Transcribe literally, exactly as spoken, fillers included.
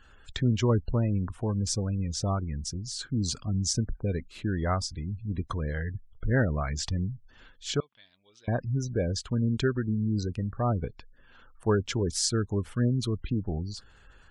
to enjoy playing before miscellaneous audiences whose unsympathetic curiosity, he declared, paralyzed him. Chopin was at his best when interpreting music in private, for a choice circle of friends or pupils.